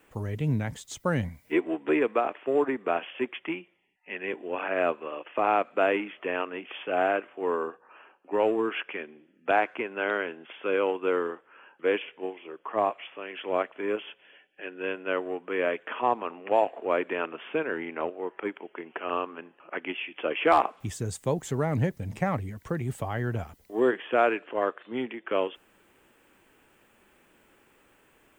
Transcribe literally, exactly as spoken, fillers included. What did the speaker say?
parading next spring. It will be about forty by sixty, and it will have uh, five bays down each side where growers can back in there and sell their vegetables or crops, things like this. And then there will be a common walkway down the center, you know, where people can come and, I guess you'd say, shop. He says folks around Hickman County are pretty fired up. We're excited for our community because